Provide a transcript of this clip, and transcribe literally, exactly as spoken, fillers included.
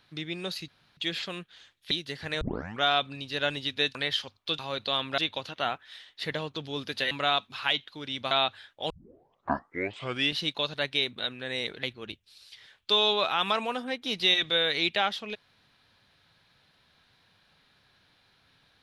বিভিন্ন সিচুয়েশন ফেলি যেখানে আমরা নিজেরা নিজেদের মানে সত্য যা হয়তো আমরা যে কথাটা সেটা হয়তো বলতে চাই আমরা হাইড করি বা অন্য কথা দিয়ে সেই কথাটাকে আহ, মানে ই করি। তো আমার মনে হয় কি যে আহ, এইটা আসলে